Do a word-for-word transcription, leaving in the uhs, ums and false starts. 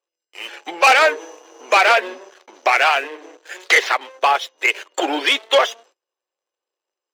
Varal, varal, varal, que zampaste crudito as